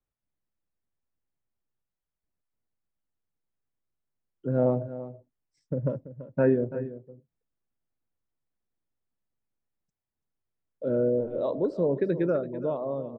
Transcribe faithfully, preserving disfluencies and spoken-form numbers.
اه. ايوه ايوه. آه بص، هو كده كده الموضوع اه